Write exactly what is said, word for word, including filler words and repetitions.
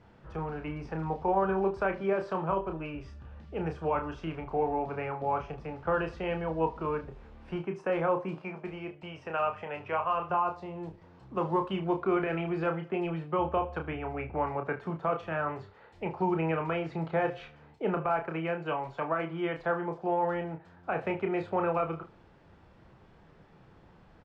Doing it easy. And McLaurin, it looks like he has some help at least in this wide receiving core over there in Washington. Curtis Samuel looked good. If he could stay healthy, he could be a decent option. And Jahan Dotson, the rookie, looked good, and he was everything he was built up to be in week one with the two touchdowns, including an amazing catch in the back of the end zone. So right here, Terry McLaurin, I think in this one he'll have a good